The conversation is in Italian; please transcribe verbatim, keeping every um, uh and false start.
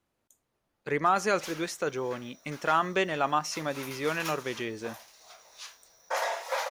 Rimase altre due stagioni, entrambe nella massima divisione norvegese.